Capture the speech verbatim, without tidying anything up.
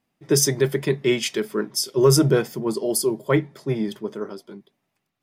Despite the significant age difference, Elizabeth was also quite pleased with her husband.